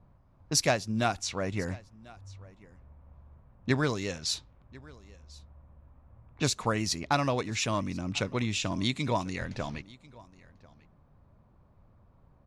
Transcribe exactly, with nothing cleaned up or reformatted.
This guy's nuts right here. This guy's nuts right here. It really is. It really is. Just crazy. I don't know what you're showing me, Numchuck. What are you showing me? You can go on the air and tell me. You can go on the air and tell me.